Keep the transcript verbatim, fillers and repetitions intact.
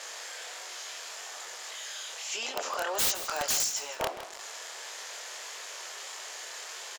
фильм в хорошем качестве